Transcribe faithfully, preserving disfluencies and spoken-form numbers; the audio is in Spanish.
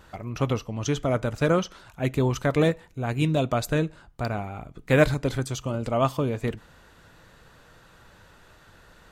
para nosotros como si es para terceros, hay que buscarle la guinda al pastel para quedar satisfechos con el trabajo y decir,